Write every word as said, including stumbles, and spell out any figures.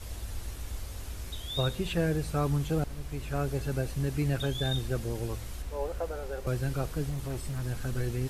Bakı şəhəri Sabunçu rayonu Pirşağı qəsəbəsində bir nəfər dənizdə boğulub. Doğru xəbər Azərbaycan Qafqaz İnfo İstinadən xəbər verir.